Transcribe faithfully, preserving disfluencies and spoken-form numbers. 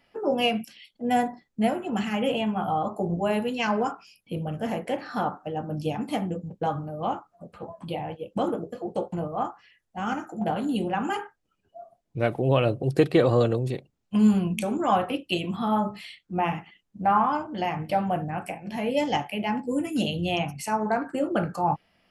luôn em. Nên nếu như mà hai đứa em mà ở cùng quê với nhau á thì mình có thể kết hợp, vậy là mình giảm thêm được một lần nữa, và bớt được một cái thủ tục nữa đó, nó cũng đỡ nhiều lắm á. Và cũng gọi là cũng tiết kiệm hơn đúng không chị? Ừ, đúng rồi, tiết kiệm hơn, mà nó làm cho mình nó cảm thấy là cái đám cưới nó nhẹ nhàng, sau đám cưới mình còn